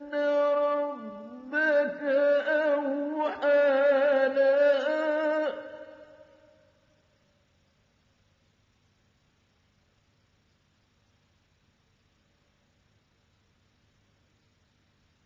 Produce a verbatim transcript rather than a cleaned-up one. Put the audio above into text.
رَبَّكَ أَوْحَىٰ لَهَا